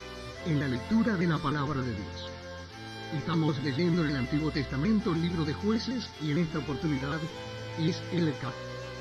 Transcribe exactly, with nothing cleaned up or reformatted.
En la lectura de la palabra de Dios. Estamos leyendo en el Antiguo Testamento el libro de Jueces, y en esta oportunidad es el Ecad.